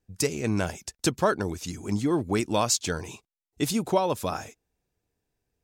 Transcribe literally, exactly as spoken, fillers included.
day and night to partner with you in your weight loss journey. If you qualify,